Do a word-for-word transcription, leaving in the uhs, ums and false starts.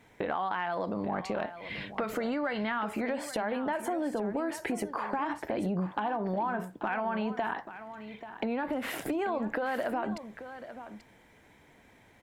I'll add a little bit more to it. But for you right now, if you're just starting, that sounds like the worst piece of crap that you, I don't want to, I don't want to eat that. And you're not going to feel good about